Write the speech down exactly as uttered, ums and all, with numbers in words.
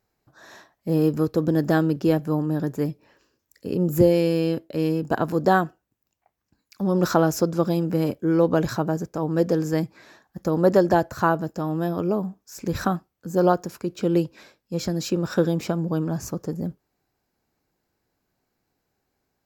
ואותו בן אדם מגיע ואומר את זה. אם זה בעבודה, אומרים לך לעשות דברים ולא בא לך, ואז אתה עומד על זה, אתה עומד על דעתך ואתה אומר, לא, סליחה, זה לא התפקיד שלי, יש אנשים אחרים שאמורים לעשות את זה.